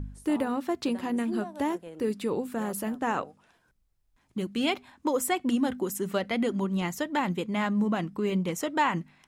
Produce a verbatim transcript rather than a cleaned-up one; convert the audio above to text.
từ đó phát triển khả năng hợp tác, tự chủ và sáng tạo. Được biết, bộ sách Bí mật của sự vật đã được một nhà xuất bản Việt Nam mua bản quyền để xuất bản.